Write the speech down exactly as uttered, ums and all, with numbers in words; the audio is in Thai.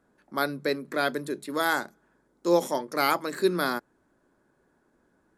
มันเป็นกลายเป็นจุดที่ว่าตัวของกราฟมันขึ้นมา